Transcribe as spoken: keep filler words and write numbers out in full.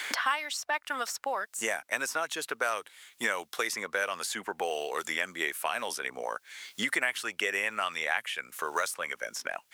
entire spectrum of sports. Yeah, and it's not just about, you know, placing a bet on the Super Bowl or the N B A Finals anymore. You can actually get in on the action for wrestling events now.